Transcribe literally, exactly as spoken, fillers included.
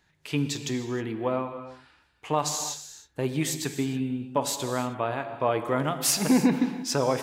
keen to do really well. Plus, they're used to being bossed around by by grown-ups, so I